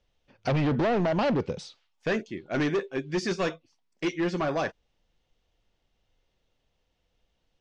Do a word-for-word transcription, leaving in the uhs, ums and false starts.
I mean, you're blowing my mind with this. Thank you. I mean, th this is like eight years of my life.